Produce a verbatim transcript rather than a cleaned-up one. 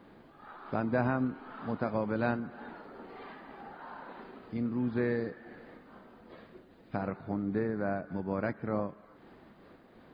بنده هم متقابلا این روز فرخنده و مبارک را